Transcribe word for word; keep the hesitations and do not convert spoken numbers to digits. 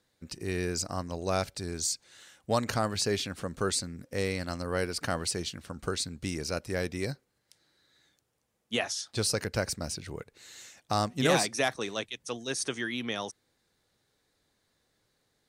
is on the left is one conversation from person A, and on the right is conversation from person B. Is that the idea? Yes. Just like a text message would. Um, you yeah, know, exactly. Like it's a list of your emails.